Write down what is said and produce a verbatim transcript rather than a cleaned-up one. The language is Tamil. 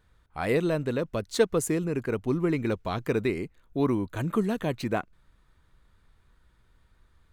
அயர்லாந்துல பச்ச பசேல்னு இருக்குற புல்வெளிங்கள பாக்கறதே ஒரு கண்கொள்ளாக் காட்சி தான்.